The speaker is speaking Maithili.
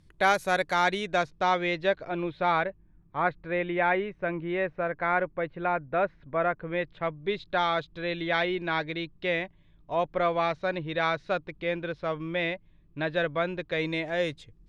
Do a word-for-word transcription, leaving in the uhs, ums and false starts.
एकटा सरकारी दस्तावेजक अनुसार ऑस्ट्रेलियाइ सङ्घीय सरकार पछिला दस बरखमे छब्बीसटा ऑस्ट्रेलियाइ नागरिककेँ अप्रवासन हिरासत केन्द्रसभमे नजरबन्द कयने अछि।